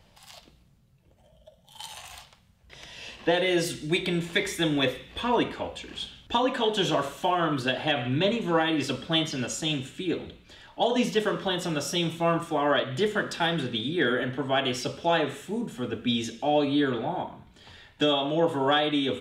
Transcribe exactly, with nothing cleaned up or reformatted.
That is, we can fix them with polycultures. Polycultures are farms that have many varieties of plants in the same field. All these different plants on the same farm flower at different times of the year and provide a supply of food for the bees all year long. The more variety of